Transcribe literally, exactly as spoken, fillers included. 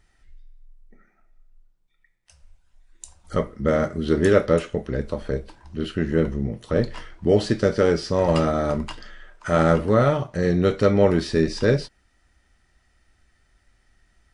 Hop, ben, vous avez la page complète en fait de ce que je viens de vous montrer. Bon, c'est intéressant à, à avoir, et notamment le C S S.